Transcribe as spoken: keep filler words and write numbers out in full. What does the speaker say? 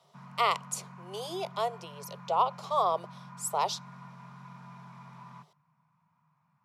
at meundies dot com slash